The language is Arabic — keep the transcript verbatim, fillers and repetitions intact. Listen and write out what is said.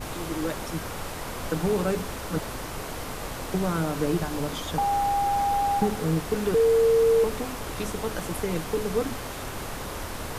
دلوقتي. طب هو قريب هو بعيد عن مدار الشمس، يعني كل صفاته في صفات أساسية لكل برج